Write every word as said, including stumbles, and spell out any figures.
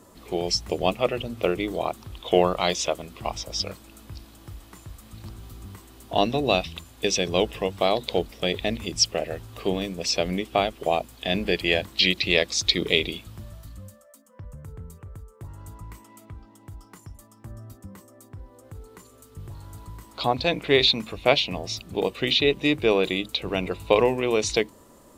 cools the one hundred thirty watt Core i seven processor. On the left is a low-profile cold plate and heat spreader cooling the seventy-five watt NVIDIA G T X two eighty. Content creation professionals will appreciate the ability to render photorealistic